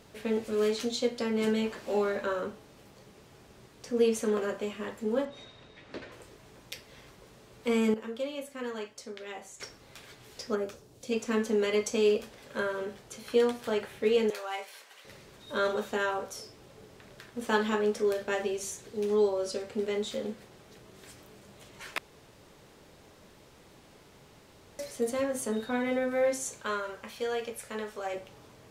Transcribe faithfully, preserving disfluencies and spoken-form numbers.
different relationship dynamic, or um, to leave someone that they had been with. And I'm getting it's kind of like to rest, to like take time to meditate, um, to feel like free in their life um, without without having to live by these rules or convention. Since I have a Sun card in reverse, um, I feel like it's kind of like